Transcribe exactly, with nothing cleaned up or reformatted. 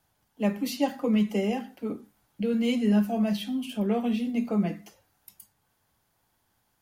La poussière cométaire peut donner des informations sur l'origine des comètes.